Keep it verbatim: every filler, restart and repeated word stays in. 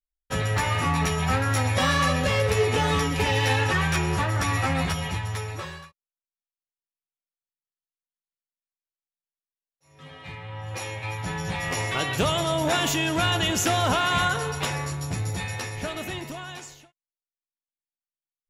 I don't know why she's running so hard.